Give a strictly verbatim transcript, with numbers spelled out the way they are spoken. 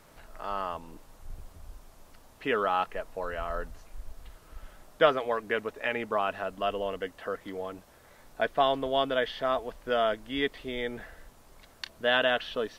um, pure rock at four yards. Doesn't work good with any broadhead, let alone a big turkey one. I found the one that I shot with the guillotine. That actually